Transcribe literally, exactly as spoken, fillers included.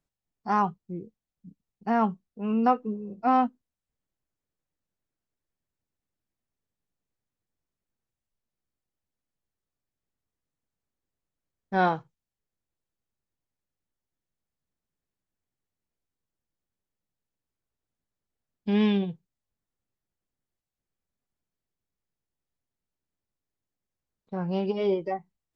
Không, không, nó ờ, ờ, ừ, trời nghe ghê vậy ta.